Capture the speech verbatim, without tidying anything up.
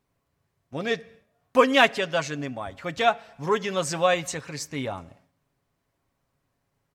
Вони поняття навіть не мають, хоча вроді називаються християни.